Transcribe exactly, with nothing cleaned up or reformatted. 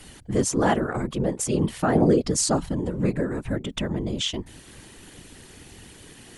This latter argument seemed finally to soften the rigor of her determination.